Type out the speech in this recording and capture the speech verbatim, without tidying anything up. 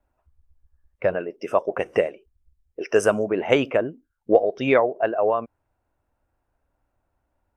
كان الاتفاق كالتالي: التزموا بالهيكل وأطيعوا الأوامر